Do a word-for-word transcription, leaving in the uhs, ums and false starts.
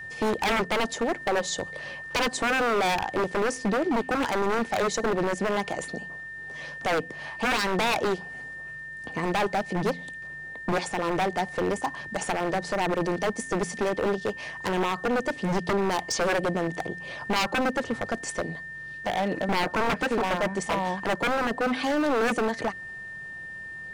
في اول ثلاث شهور بلاش شغل. الثلاث شهور اللي في الوسط دول بيكونوا امنين في اي شغل بالنسبه لنا كاسنان. طيب هي عندها ايه؟ عندها التهاب في الجير، بيحصل عندها التهاب في اللثه، بيحصل عندها بسرعه برودونتايتس. تبص تلاقي تقول لك ايه؟ انا مع كل طفل، دي كلمه شهيره جدا بتقال، مع كل طفل فقدت سنه. مع كل طفل فقدت سنه، انا كل ما اكون حامل لازم اخلع